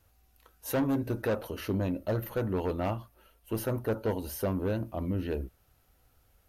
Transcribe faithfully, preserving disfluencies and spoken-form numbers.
cent vingt-quatre chemin Alfred Le Renard, soixante-quatorze, cent vingt à Megève